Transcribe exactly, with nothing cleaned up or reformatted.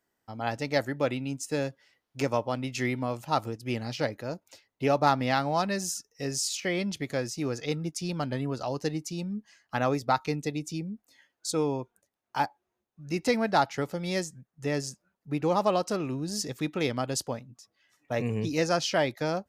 Um, and I think everybody needs to give up on the dream of Havertz being a striker. The Aubameyang one is is strange because he was in the team and then he was out of the team and now he's back into the team. So I, the thing with Datro for me is there's we don't have a lot to lose if we play him at this point. Like mm-hmm. he is a striker,